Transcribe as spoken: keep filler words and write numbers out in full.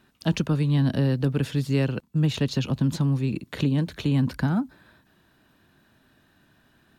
A czy powinien dobry fryzjer myśleć też o tym, co mówi klient, klientka?